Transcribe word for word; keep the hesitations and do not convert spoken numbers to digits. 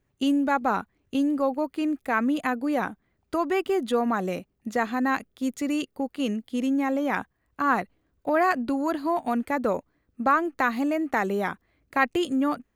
ᱤᱧ ᱵᱟᱵᱟ ᱤᱧ ᱜᱚᱜᱚ ᱠᱤᱱ ᱠᱟᱹᱢᱤ ᱟᱹᱜᱩᱭᱟ ᱛᱚᱵᱮᱜᱮ ᱡᱚᱢᱟᱞᱮ ᱡᱟᱦᱟᱱᱟᱜ ᱠᱤᱪᱨᱤᱪ ᱠᱩᱠᱤᱱ ᱠᱤᱨᱤᱧ ᱟᱞᱮᱭᱟ ᱟᱨ ᱚᱲᱟᱜ ᱫᱩᱣᱟᱹᱨ ᱦᱚᱸ ᱚᱱᱠᱟ ᱫᱚ ᱵᱟᱝ ᱛᱟᱦᱮᱸ ᱞᱮᱱ ᱛᱟᱞᱮᱭᱟ ᱠᱟᱹᱴᱤᱡ ᱧᱚᱜ